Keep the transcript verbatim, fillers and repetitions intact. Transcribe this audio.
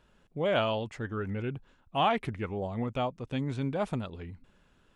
Well, Trigger admitted, I could get along without the things indefinitely.